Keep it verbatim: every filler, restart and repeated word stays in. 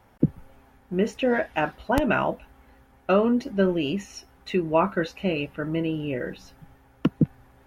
Mister Abplanalp owned the lease to Walker's Cave for many years.